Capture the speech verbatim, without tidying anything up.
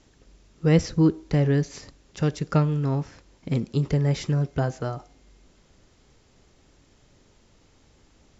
Westwood Terrace Choa Chu Kang North and International Plaza